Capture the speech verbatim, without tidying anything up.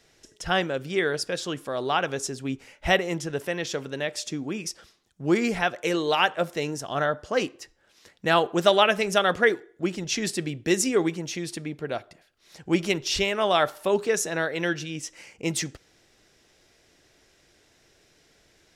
time of year, especially for a lot of us as we head into the finish over the next two weeks, we have a lot of things on our plate. Now, with a lot of things on our plate, we can choose to be busy or we can choose to be productive. We can channel our focus and our energies into